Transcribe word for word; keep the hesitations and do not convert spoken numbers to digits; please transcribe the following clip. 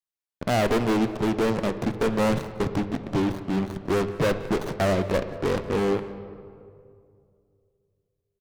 I don't really play them. I prefer more strategic-based games because that's how I get there. So